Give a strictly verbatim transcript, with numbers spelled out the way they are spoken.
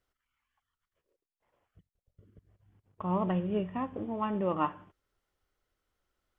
Có bánh gì khác cũng không ăn được à?